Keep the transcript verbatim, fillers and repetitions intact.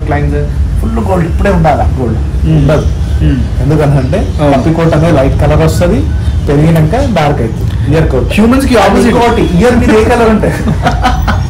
Clients full gold ఇప్పుడే ఉండాలి, gold ఉండదు. ఎందుకంటే కప్పికోట్ అనేది లైట్ కలర్ వస్తుంది, పెరిగినాక డార్క్ అవుతుంది. ఇయర్ కోట్ హ్యూమన్స్ కి ఆపోజిట్. ఇయర్ మీద ఏ కలర్ ఉంటాయి?